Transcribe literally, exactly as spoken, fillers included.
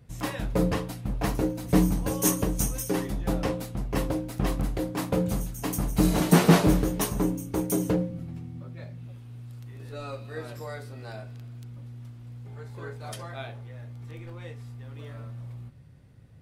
Verse, chorus, and that. Verse, chorus, that part? Alright. Yeah. Take it away, Snowdy.